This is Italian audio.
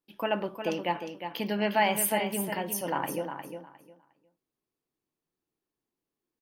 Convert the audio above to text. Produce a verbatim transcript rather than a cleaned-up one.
piccola bottega che doveva essere di un calzolaio.